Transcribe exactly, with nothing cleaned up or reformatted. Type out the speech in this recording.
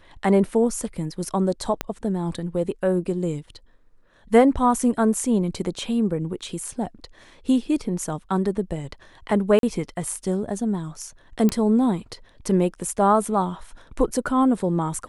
and in four seconds was on the top of the mountain where the ogre lived. Then, passing unseen into the chamber in which he slept, he hid himself under the bed, and waited as still as a mouse, until night, to make the stars laugh, puts a carnival mask